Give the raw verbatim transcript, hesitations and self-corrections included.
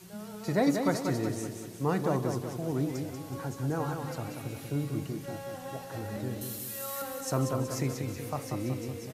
Today's question is, my dog is a poor eater and has no appetite for the food we give her. What can I do? Some dogs seem to be fussy eaters.